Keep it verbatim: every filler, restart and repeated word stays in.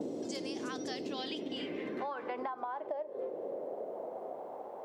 जिन्हें आकर ट्रॉली की और डंडा मारकर